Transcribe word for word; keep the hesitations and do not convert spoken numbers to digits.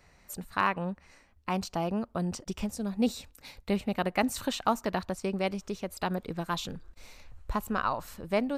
Fragen einsteigen und die kennst du noch nicht. Die habe ich mir gerade ganz frisch ausgedacht, deswegen werde ich dich jetzt damit überraschen. Pass mal auf, wenn du